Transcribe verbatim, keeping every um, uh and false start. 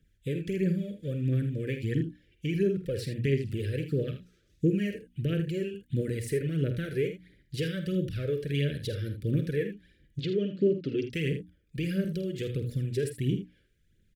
ᱮᱱᱛᱮ ᱨᱮᱦᱚᱸ ᱚᱱᱢᱟᱱ ᱢᱚᱬᱮ ᱜᱮᱞ ᱤᱨᱟᱹᱞ ᱯᱟᱨᱥᱮᱱᱴᱮᱡᱽ ᱵᱤᱦᱟᱨᱤ ᱠᱚᱣᱟᱜ ᱩᱢᱮᱨ ᱵᱟᱨᱜᱮᱞ ᱢᱚᱬᱮ ᱥᱮᱨᱢᱟ ᱞᱟᱛᱟᱨ ᱨᱮ, ᱡᱟᱦᱟᱸ ᱫᱚ ᱵᱷᱟᱨᱚᱛ ᱨᱮᱭᱟᱜ ᱡᱟᱦᱟᱱ ᱯᱚᱱᱚᱛ ᱨᱮᱱ ᱡᱩᱣᱟᱹᱱ ᱠᱚ ᱛᱩᱞᱩᱡ ᱛᱮ ᱵᱤᱦᱟᱨ ᱫᱚ ᱡᱚᱛᱚ ᱠᱷᱚᱱ ᱡᱟᱹᱥᱛᱤ